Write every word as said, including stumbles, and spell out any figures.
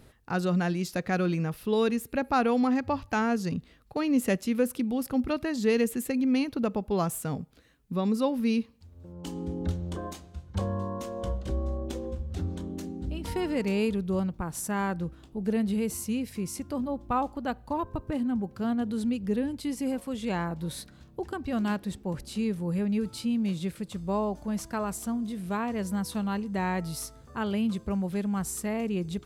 A jornalista Carolina Flores preparou uma reportagem com iniciativas que buscam proteger esse segmento da população. Vamos ouvir. Em fevereiro do ano passado, o Grande Recife se tornou palco da Copa Pernambucana dos Migrantes e Refugiados. O campeonato esportivo reuniu times de futebol com escalação de várias nacionalidades, além de promover uma série de